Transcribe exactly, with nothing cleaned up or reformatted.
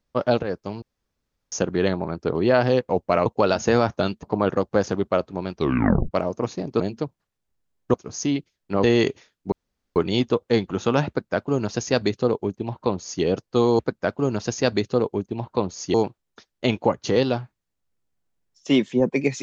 O el reggaetón servir en el momento de viaje o para lo cual hace bastante, como el rock puede servir para tu momento, para otros sí, en tu momento, otros sí, no sé, bo- bonito, e incluso los espectáculos, no sé si has visto los últimos conciertos, espectáculos, no sé si has visto los últimos conciertos en Coachella. Sí, fíjate que